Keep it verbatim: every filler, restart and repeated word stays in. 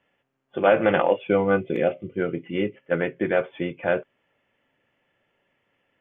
Soweit meine Ausführungen zur ersten Priorität, der Wettbewerbsfähigkeit.